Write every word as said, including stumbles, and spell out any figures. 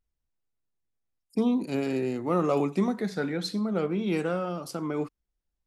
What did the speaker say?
Sí, eh, bueno, la última que salió sí me la vi, era, o sea, me gustó.